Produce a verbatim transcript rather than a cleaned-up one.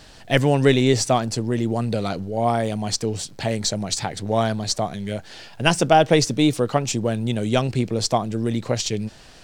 everyone really is starting to really wonder, like, why am I still paying so much tax? Why am I starting? Uh, and that's a bad place to be for a country when, you know, young people are starting to really question